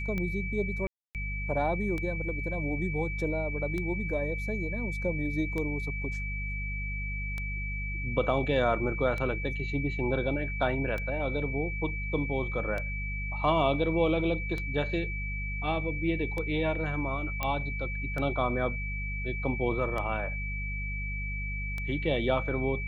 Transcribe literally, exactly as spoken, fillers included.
उसका म्यूजिक भी अभी थोड़ा खराब ही हो गया, मतलब इतना वो भी बहुत चला बट अभी वो भी गायब सा ही है ना उसका म्यूजिक और वो सब कुछ। बताऊं क्या यार, मेरे को ऐसा लगता है किसी भी सिंगर का ना एक टाइम रहता है, अगर वो खुद कंपोज कर रहा है। हाँ, अगर वो अलग अलग किस जैसे, आप अब ये देखो, ए आर रहमान आज तक इतना कामयाब एक कंपोजर रहा है, ठीक है, या फिर वो